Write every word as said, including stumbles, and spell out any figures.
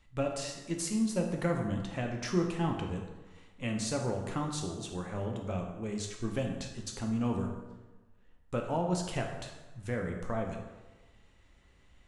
But it seems that the government had a true account of it, and several councils were held about ways to prevent its coming over. But all was kept very private.